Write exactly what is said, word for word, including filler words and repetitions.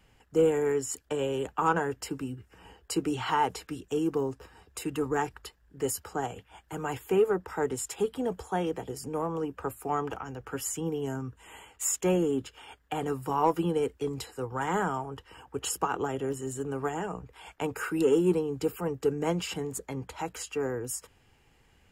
There's a honor to be to be had to be able to direct this play. And my favorite part is taking a play that is normally performed on the proscenium stage and evolving it into the round, which Spotlighters is in the round, and creating different dimensions and textures